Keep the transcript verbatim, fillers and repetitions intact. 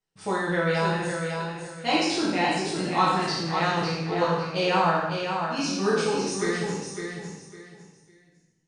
For your very eyes. Thanks to advances in augmented reality or A R, these virtual experiences